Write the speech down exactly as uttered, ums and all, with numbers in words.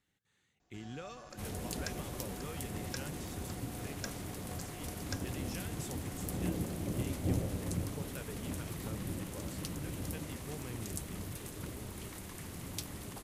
Et là, le problème encore là, il y a des gens qui se sont fait passer. Il y a des gens qui sont étudiants et qui ont pas travaillé, par exemple, l'année passée. Là, qui prennent des cours même l'été.